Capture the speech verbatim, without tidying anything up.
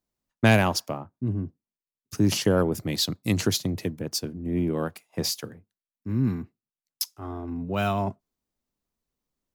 Matt Alsbaugh, mm-hmm. please share with me some interesting tidbits of New York history. Mm. Um, well,